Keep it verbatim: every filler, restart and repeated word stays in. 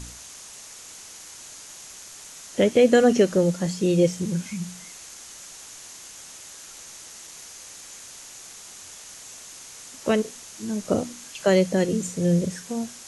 だいたいどの曲も歌詞いいですもんね。他になんか聞かれたりするんですか？